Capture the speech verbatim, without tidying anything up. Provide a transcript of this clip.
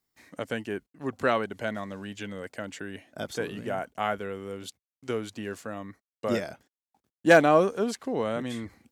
I think it would probably depend on the region of the country Absolutely. that you got either of those those deer from. But yeah, yeah, no, it was cool. I mean,